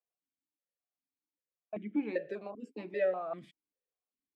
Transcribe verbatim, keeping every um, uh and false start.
Ah, du coup, j'allais te demander si tu avais un